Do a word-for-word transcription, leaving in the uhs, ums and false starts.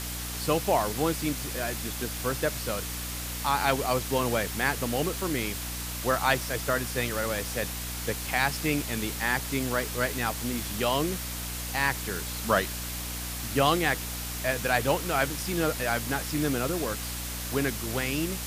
So far, we've only seen uh, just this first episode. I, I, I was blown away. Matt, the moment for me where I, I started saying it right away, I said, the casting and the acting right right now from these young actors. Right. Young actors uh, that I don't know. I haven't seen, uh, I've not seen them in other works. When Egwene